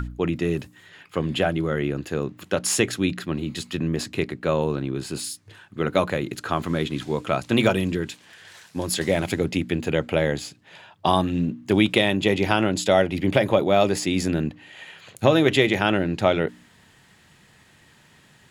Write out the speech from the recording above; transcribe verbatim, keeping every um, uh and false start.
what he did from January until that six weeks when he just didn't miss a kick at goal, and he was just, we were like, okay, it's confirmation he's world class. Then he got injured. Munster again have to go deep into their players. On the weekend, J J Hanrahan started. He's been playing quite well this season, and the whole thing with J J Hanrahan, Tyler,